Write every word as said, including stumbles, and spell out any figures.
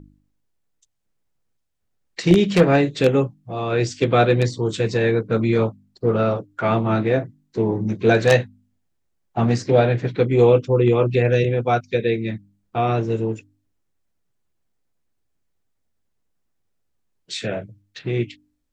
ठीक है भाई, चलो आ, इसके बारे में सोचा जाएगा कभी और। थोड़ा काम आ गया तो निकला जाए। हम इसके बारे में फिर कभी और थोड़ी और गहराई में बात करेंगे। हाँ जरूर। चलो ठीक।